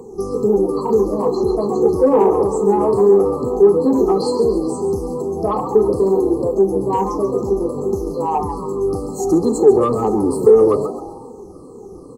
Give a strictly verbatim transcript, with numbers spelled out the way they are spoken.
And the goal is now we're, we're giving our students that capability that we can now take it to the jobs. Students will learn how to use Fairwork